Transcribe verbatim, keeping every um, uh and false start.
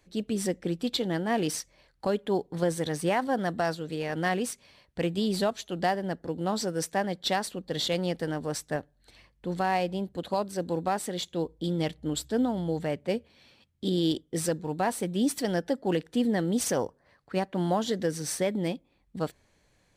екипи за критичен анализ, който възразява на базовия анализ, преди изобщо дадена прогноза да стане част от решенията на властта. Това е един подход за борба срещу инертността на умовете и за борба с единствената колективна мисъл, която може да заседне в